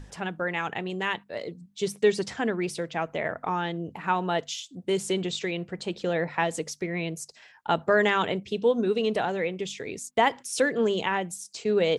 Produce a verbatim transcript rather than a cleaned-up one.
ton of burnout. I mean, that uh, just, there's a ton of research out there on how much this industry in particular has experienced uh, burnout and people moving into other industries. That certainly adds to it.